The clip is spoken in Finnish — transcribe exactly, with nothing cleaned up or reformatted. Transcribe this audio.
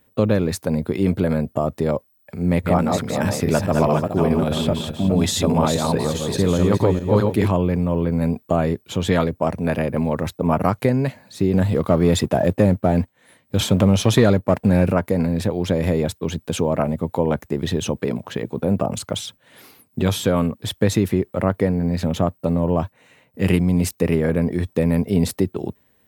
todellista niin kuin implementaatiomekanismia sillä tavalla kuin noissa muissa maissa, jos siellä on joko poikkihallinnollinen tai sosiaalipartnereiden muodostama rakenne siinä, joka vie sitä eteenpäin. Jos on tämmöinen sosiaalipartnerin rakenne, niin se usein heijastuu sitten suoraan niin kuin kollektiivisiin sopimuksiin, kuten Tanskassa. Jos se on spesifi rakenne, niin se on saattanut olla eri ministeriöiden yhteinen instituutti.